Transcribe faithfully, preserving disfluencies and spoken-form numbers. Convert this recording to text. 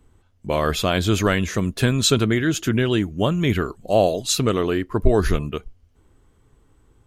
Bar sizes range from ten centimeters to nearly one meter, all similarly proportioned.